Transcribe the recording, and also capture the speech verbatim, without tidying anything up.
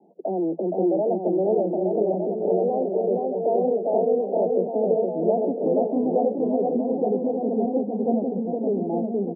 Um, entender a las personas que las escuelas pueden estar protegidas. Las escuelas son lugares muy bonitos, pero no necesitan más.